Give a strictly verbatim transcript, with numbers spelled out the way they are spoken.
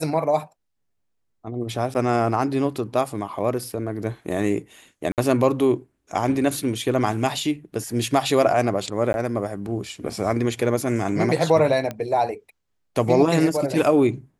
مره واحده. انا مش عارف، انا انا عندي نقطة ضعف مع حوار السمك ده يعني. يعني مثلا برضو عندي نفس المشكلة مع المحشي، بس مش محشي ورق عنب عشان ورق عنب ما بحبوش، بس عندي مشكلة مثلا مع مين بيحب ورق المحشي. العنب بالله عليك؟ طب مين والله ممكن يحب الناس ورق كتير العنب؟ قوي.